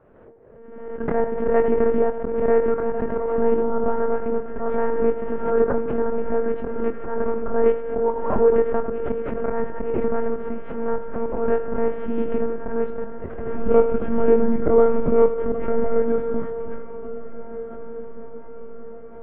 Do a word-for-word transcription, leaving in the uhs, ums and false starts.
Здравствуйте, Марина Николаевна, здравствуйте, уважаемые радиослушатели.